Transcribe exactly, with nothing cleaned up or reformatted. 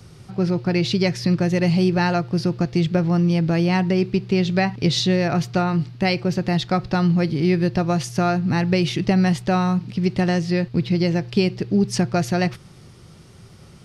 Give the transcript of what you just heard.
És igyekszünk azért a helyi vállalkozókat is bevonni ebbe a járdaépítésbe, és azt a tájékoztatást kaptam, hogy jövő tavasszal már be is ütemezte a kivitelező, úgyhogy ez a két útszakasz a legfontosabb.